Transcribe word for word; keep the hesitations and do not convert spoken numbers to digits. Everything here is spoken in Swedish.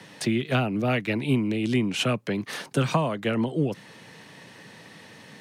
till järnvägen inne i Linköping där högar med åt